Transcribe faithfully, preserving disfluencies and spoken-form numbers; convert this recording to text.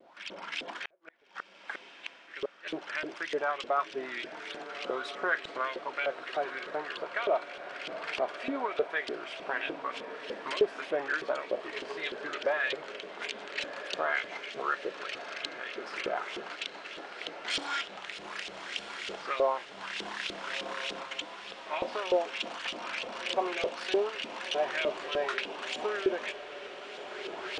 I hadn't figured out about the those tricks, and I'll go back and try these things. I've got a, a few of the figures printed, but most of the fingers, I don't know if you can see them through the bag, trashed horrifically. You can see that. So, also, coming up soon, I have a third